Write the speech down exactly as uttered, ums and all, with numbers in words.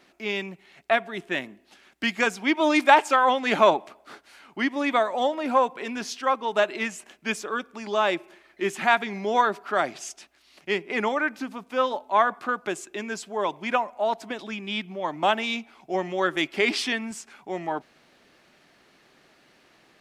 in everything. Because we believe that's our only hope. We believe our only hope in the struggle that is this earthly life is having more of Christ. In order to fulfill our purpose in this world, we don't ultimately need more money or more vacations or more